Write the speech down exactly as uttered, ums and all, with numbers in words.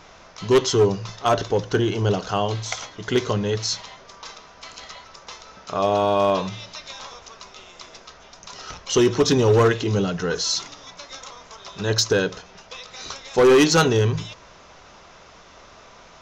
go to add pop three email account. You click on it. Um, so you put in your work email address. Next step, for your username,